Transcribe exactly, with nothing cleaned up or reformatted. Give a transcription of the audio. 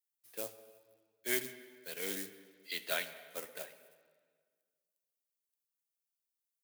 öl per öl e dain per dain.